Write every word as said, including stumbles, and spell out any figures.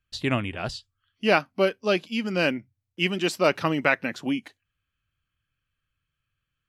You don't need us. Yeah, but like even then, even just the coming back next week.